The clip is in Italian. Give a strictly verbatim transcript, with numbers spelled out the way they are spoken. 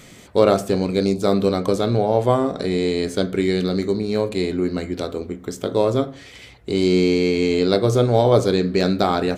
Ora stiamo organizzando una cosa nuova, e sempre io e l'amico mio, che lui mi ha aiutato con questa cosa. E la cosa nuova sarebbe andare a